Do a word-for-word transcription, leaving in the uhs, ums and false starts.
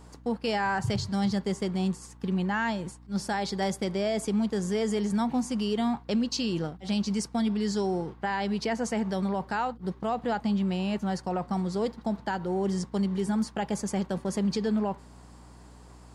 porque há certidões de antecedentes criminais no site da S T D S e muitas vezes eles não conseguiram emiti-la. A gente disponibilizou para emitir essa certidão no local do próprio atendimento, nós colocamos oito computadores, disponibilizamos para que essa certidão fosse emitida no local